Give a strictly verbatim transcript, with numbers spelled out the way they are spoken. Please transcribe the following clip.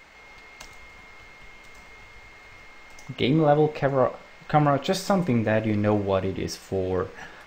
Game level camera, camera, just something that you know what it is for.